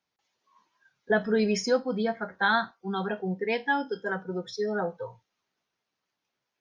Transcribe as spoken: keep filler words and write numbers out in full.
La prohibició podia afectar una obra concreta o tota la producció de l'autor.